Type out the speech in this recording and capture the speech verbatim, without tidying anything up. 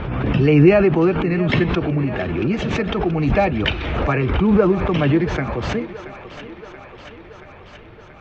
la idea de poder tener un centro comunitario. Y ese centro comunitario para el Club de Adultos Mayores San José